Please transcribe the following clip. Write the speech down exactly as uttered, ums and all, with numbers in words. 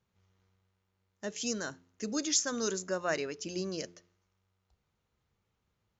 афина ты будешь со мной разговаривать или нет